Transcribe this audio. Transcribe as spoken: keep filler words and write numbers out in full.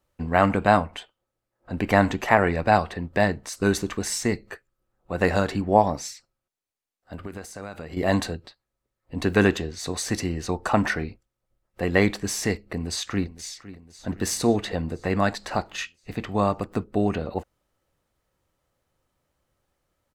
round about, and began to carry about in beds those that were sick, where they heard he was. And whithersoever he entered, into villages or cities or country, they laid the sick in the streets, and besought him that they might touch, if it were but the border of